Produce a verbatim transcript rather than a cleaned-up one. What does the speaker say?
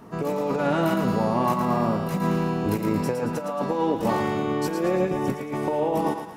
Golden one, little double one, two, three, four.